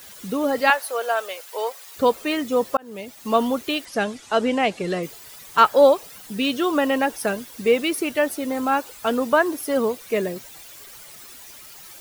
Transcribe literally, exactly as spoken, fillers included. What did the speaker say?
दू हजार सोलह मे ओ थोप्पील जोप्पन मे मम्मुट्टीक सङ्ग अभिनय कयलथि आ ओ बीजू मेननक सङ्ग बेबी सिटर सिनेमाक अनुबन्ध सेहो कयलथि।